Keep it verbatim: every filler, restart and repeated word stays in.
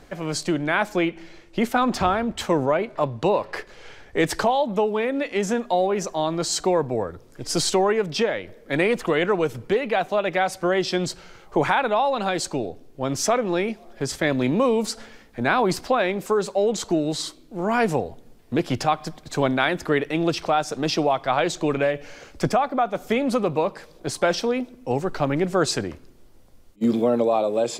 Of a student athlete, he found time to write a book. It's called The Win Isn't Always on the Scoreboard. It's the story of Jay, an eighth grader with big athletic aspirations who had it all in high school when suddenly his family moves and now he's playing for his old school's rival. Mickey talked to a ninth grade English class at Mishawaka High School today to talk about the themes of the book, especially overcoming adversity. You learn a lot of lessons.